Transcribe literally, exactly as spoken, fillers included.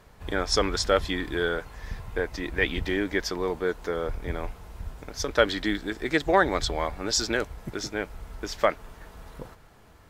you know, some of the stuff you uh, that you, that you do gets a little bit, uh, you know, sometimes you do, it gets boring once in a while, and this is new. This is new. This is fun.